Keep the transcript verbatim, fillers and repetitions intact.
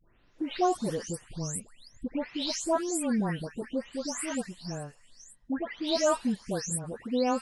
She halted at this point, because she had suddenly remembered that this was a habit of hers, and that she had often spoken of it to the elf